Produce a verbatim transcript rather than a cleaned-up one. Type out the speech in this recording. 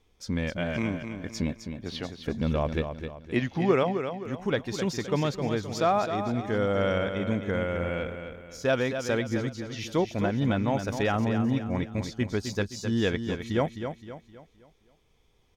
Mais euh, mmh, effectivement, bien sûr, faites bien de le rappeler. Et du coup, alors, du coup, la question c'est comment est-ce qu'on résout ça? Et donc, euh, et donc, euh, c'est avec, c'est avec des outils digitaux qu'on a mis maintenant. Ça fait un an et demi qu'on les construit petit à petit avec nos clients.